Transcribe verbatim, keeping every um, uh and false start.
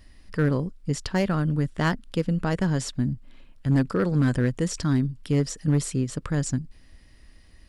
girdle is tied on with that given by the husband, and the girdle mother at this time gives and receives a present.